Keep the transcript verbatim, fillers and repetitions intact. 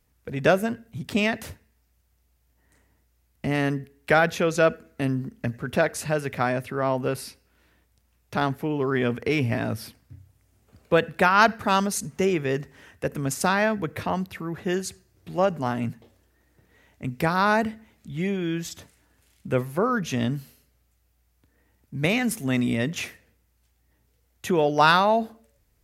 But he doesn't. He can't. And God shows up and, and protects Hezekiah through all this tomfoolery of Ahaz. But God promised David that the Messiah would come through his bloodline. And God used the virgin, man's lineage, to allow